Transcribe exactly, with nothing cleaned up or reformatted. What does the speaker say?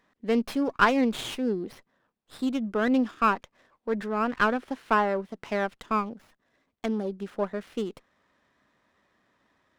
Then two iron shoes, heated burning hot, were drawn out of the fire with a pair of tongs, and laid before her feet.